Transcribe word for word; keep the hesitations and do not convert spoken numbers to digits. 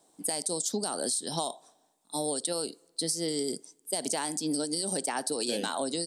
在做初稿的时候，然后我就就是在比较安静的时候，就是回家作业嘛，我就